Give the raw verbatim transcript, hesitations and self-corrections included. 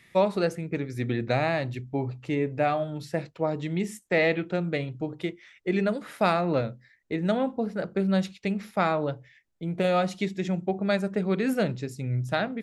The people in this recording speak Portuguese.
Gosto dessa imprevisibilidade porque dá um certo ar de mistério também, porque ele não fala, ele não é um person- personagem que tem fala. Então eu acho que isso deixa um pouco mais aterrorizante, assim, sabe?